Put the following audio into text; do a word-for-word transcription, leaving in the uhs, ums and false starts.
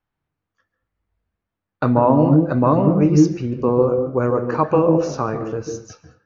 Among among these people were a couple of cyclists.